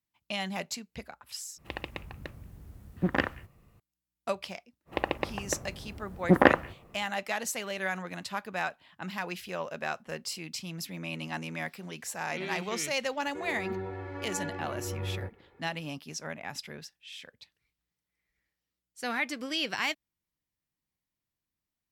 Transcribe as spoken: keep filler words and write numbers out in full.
and had two pickoffs. Okay. He's a keeper boyfriend. And I've got to say later on, we're going to talk about um, how we feel about the two teams remaining on the American League side. Mm-hmm. And I will say that what I'm wearing is an L S U shirt, not a Yankees or an Astros shirt. So hard to believe. I've